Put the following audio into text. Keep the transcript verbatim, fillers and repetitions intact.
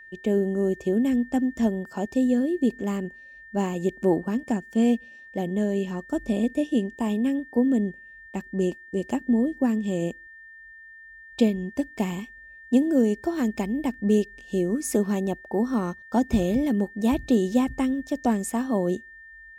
trừ người thiểu năng tâm thần khỏi thế giới việc làm và dịch vụ quán cà phê là nơi họ có thể thể hiện tài năng của mình, đặc biệt về các mối quan hệ. Trên tất cả, những người có hoàn cảnh đặc biệt hiểu sự hòa nhập của họ có thể là một giá trị gia tăng cho toàn xã hội.